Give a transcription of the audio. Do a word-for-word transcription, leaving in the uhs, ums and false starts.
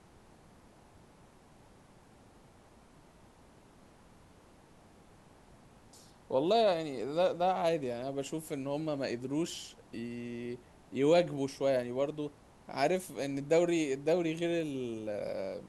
والله يعني ده ده عادي، يعني انا بشوف ان هم ما قدروش ي... يواجبوا شويه يعني برضو. عارف ان الدوري الدوري غير ال...